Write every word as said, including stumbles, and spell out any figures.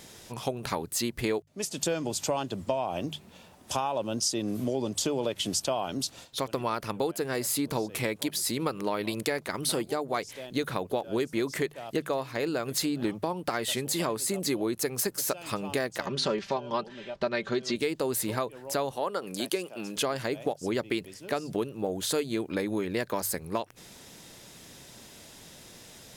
空頭支票。Mister Turnbull's trying to bind Parliaments in more than two elections times。索頓話譚寶正係試圖騎劫市民來年嘅減稅優惠，要求國會表決一個喺兩次聯邦大選之後先至會正式實行嘅減稅方案。但係佢自己到時候就可能已經唔再喺國會入邊，根本無需要理會呢一個承諾。